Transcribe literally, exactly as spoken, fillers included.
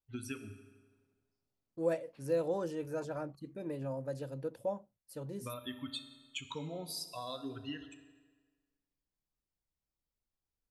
De zéro. Ouais, zéro, j'exagère un petit peu, mais genre, on va dire deux trois sur dix. Bah écoute, tu commences à alourdir,